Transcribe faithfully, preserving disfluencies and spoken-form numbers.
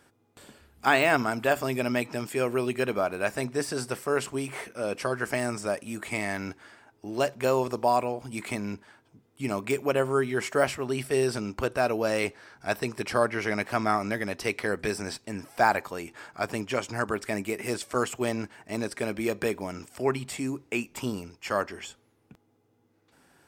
I am. I'm definitely going to make them feel really good about it. I think this is the first week, uh, Charger fans, that you can let go of the bottle. You can, you know, get whatever your stress relief is and put that away. I think the Chargers are going to come out and they're going to take care of business emphatically. I think Justin Herbert's going to get his first win, and it's going to be a big one. forty-two eighteen Chargers.